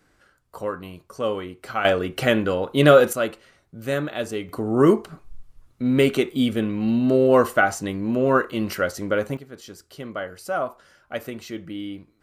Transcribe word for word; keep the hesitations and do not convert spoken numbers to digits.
Courtney, Chloe, Kylie, Kendall, you know, it's like them as a group make it even more fascinating, more interesting. But I think if it's just Kim by herself, I think she would be